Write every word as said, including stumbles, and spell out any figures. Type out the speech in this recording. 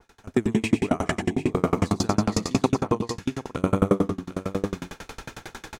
aktivnější urážku na sociálních sítích a proto